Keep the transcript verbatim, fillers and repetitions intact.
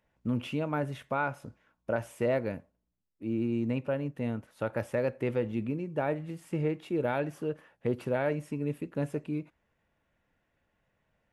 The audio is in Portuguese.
Não tinha mais espaço para Sega e nem para Nintendo. Só que a Sega teve a dignidade de se retirar, isso, retirar a insignificância que